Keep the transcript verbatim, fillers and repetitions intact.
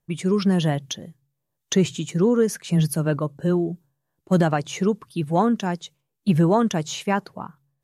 robić różne rzeczy. Czyścić rury z księżycowego pyłu, podawać śrubki, włączać i wyłączać światła,